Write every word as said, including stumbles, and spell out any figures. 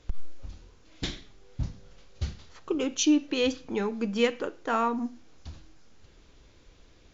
включи песню где то там